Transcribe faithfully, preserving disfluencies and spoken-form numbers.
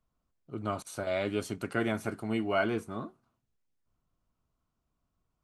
No sé, yo siento que deberían ser como iguales, ¿no?